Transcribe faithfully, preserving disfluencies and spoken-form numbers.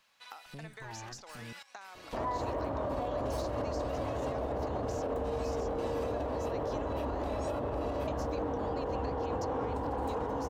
uh, an embarrassing story. Um, she, like, like, some of these stories I see on Felix posts, but I was like, you know what? It's the only thing that came to mind. You know those